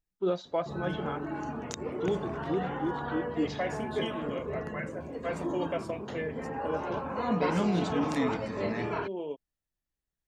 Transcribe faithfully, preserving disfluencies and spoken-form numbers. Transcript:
eu posso imaginar. Tudo, tudo, tudo, tudo. tudo. Faz sentido, né? com, essa, com essa colocação que você colocou. Ah, bem, não muito, né?